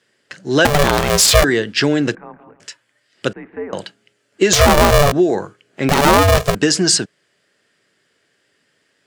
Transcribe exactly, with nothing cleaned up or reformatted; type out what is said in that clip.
Lebanon and Syria joined the conflict, but they failed. Israel won the war and got on with the business of